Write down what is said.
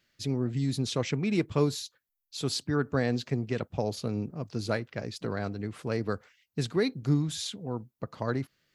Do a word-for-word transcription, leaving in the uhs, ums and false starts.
reviews and social media posts so spirit brands can get a pulse on, of the zeitgeist around the new flavor. Is Grey Goose or Bacardi